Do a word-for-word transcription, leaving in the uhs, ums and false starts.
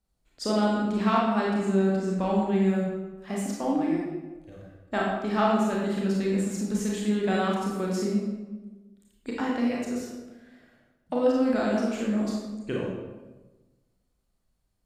Sondern die haben halt diese diese Baumringe heißt es Baumringe? Ja. Ja, die haben es halt nicht und deswegen ist es 'n bisschen schwieriger nachzuvollziehen, wie alt der jetzt ist. Aber ist auch egal, er sah schön aus. Genau.